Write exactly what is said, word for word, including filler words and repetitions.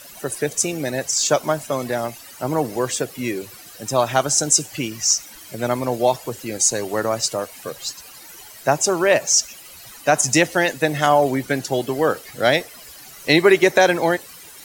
for fifteen minutes, shut my phone down. I'm going to worship you until I have a sense of peace. And then I'm going to walk with you and say, where do I start first? That's a risk. That's different than how we've been told to work, right? Anybody get that in Orient?